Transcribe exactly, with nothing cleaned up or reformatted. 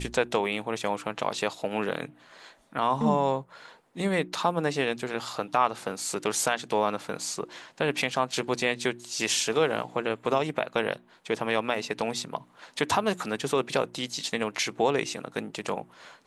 就在抖音或者小红书上找一些红人，然嗯后因为他们那些人就是很大的粉丝，都是三十多万的粉丝，但是平常直播间就几十个人或者不到一百个人，就他们要卖一些东西嘛，就他们可能就做的比较低级，是那种直播类型的，跟你这种